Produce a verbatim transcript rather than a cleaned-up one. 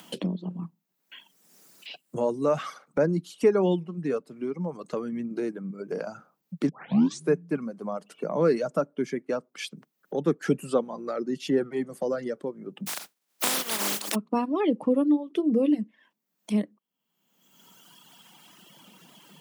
İşte o zaman. Vallahi ben iki kere oldum diye hatırlıyorum ama tam emin değilim böyle ya. Bir hissettirmedim artık ya. Ama yatak döşek yatmıştım. O da kötü zamanlarda. Hiç yemeğimi falan yapamıyordum. Bak ben var ya korona oldum böyle. Yani